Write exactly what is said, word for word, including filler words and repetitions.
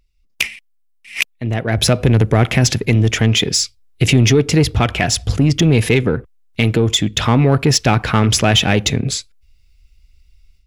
And that wraps up another broadcast of In the Trenches. If you enjoyed today's podcast, please do me a favor and go to tomworkus.com slash iTunes.